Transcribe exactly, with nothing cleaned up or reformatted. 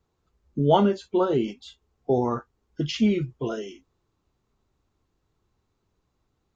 won its blades or achieved blade.